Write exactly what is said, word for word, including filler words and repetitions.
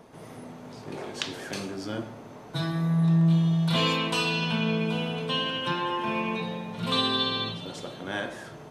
See if there's some fingers there. So that's like an F.